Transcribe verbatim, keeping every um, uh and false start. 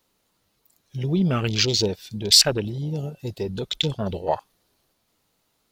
Louis-Marie Joseph de Sadeleer était docteur en droit.